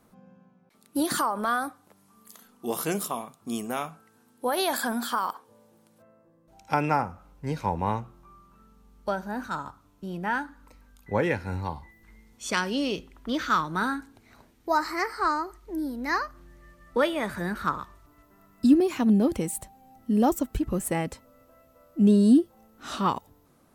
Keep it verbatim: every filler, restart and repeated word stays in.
你好吗？我很好，你呢？我也很好。安娜，你好吗？我很好，你呢？我也很好。小玉，你好吗？我很好，你呢？我也很好。You may have noticed, lots of people said, 你好